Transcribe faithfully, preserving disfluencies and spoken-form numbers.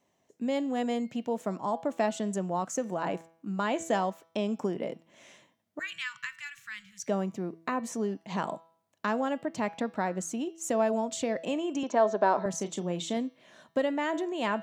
Men, women, people from all professions and walks of life, myself included. Right now, I've got a friend who's going through absolute hell. I want to protect her privacy, so I won't share any details about her situation, but imagine the